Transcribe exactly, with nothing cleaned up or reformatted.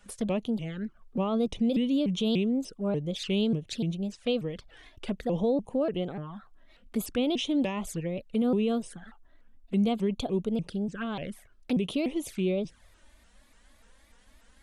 to Buckingham, while the timidity of James, or the shame of changing his favorite, kept the whole court in awe. The Spanish ambassador, Inoiosa, endeavored to open the king's eyes and to cure his fears